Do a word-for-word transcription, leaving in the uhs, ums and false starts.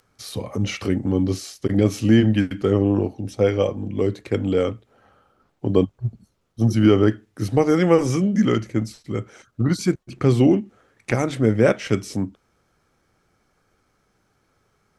Das ist so anstrengend, man. Das, dein ganzes Leben geht einfach nur noch ums Heiraten und Leute kennenlernen. Und dann sind sie wieder weg. Das macht ja nicht mal Sinn, die Leute kennenzulernen. Du würdest ja die Person gar nicht mehr wertschätzen.